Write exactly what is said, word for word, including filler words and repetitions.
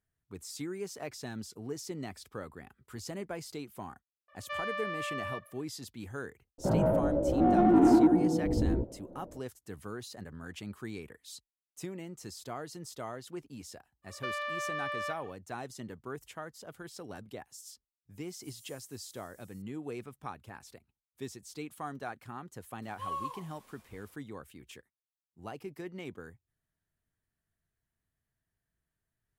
With SiriusXM's Listen Next program, presented by State Farm. As part of their mission to help voices be heard, State Farm teamed up with SiriusXM to uplift diverse and emerging creators. Tune in to Stars and Stars with Issa, as host Issa Nakazawa dives into birth charts of her celeb guests. This is just the start of a new wave of podcasting. Visit state farm dot com to find out how we can help prepare for your future. Like a good neighbor,